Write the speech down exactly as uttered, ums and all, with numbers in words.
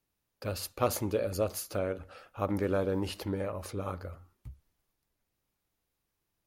Das passende Ersatzteil haben wir leider nicht mehr auf Lager.